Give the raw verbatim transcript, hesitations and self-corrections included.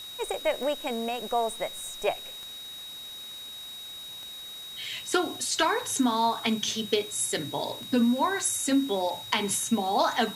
How is it that we can make goals that stick? So start small and keep it simple. The more simple and small a